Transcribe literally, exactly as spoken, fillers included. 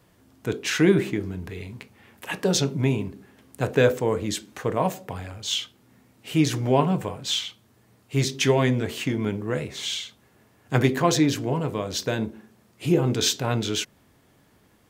the true human being, that doesn't mean that therefore he's put off by us. He's one of us. He's joined the human race. And because he's one of us, then he understands us.